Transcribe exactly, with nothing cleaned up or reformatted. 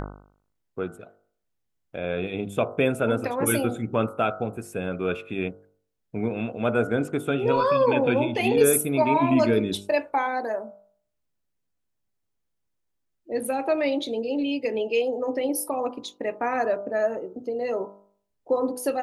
Pois é. É, a gente só pensa nessas Então, coisas assim, enquanto está acontecendo. Acho que um- uma das grandes questões de relacionamento não, hoje não em tem dia é que ninguém escola liga que te nisso. prepara. Exatamente, ninguém liga, ninguém, não tem escola que te prepara para, entendeu? Quando que você vai